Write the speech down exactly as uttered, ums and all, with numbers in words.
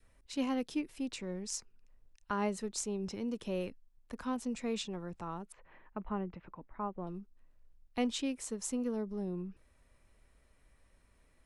She had acute features, eyes which seemed to indicate the concentration of her thoughts upon a difficult problem, and cheeks of singular bloom.